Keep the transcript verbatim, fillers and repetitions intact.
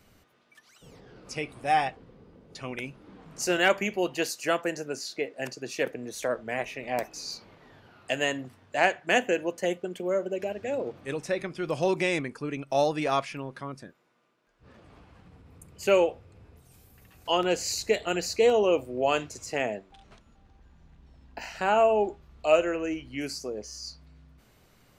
Take that, Tony. So now people just jump into the sk into the ship and just start mashing X. And then that method will take them to wherever they gotta go. It'll take them through the whole game, including all the optional content. So, on a, on a scale of one to ten, how utterly useless